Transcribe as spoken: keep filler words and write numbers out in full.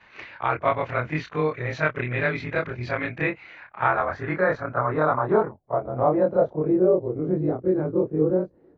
al Papa Francisco en esa primera visita precisamente a la Basílica de Santa María la Mayor, cuando no había transcurrido, pues no sé si apenas doce horas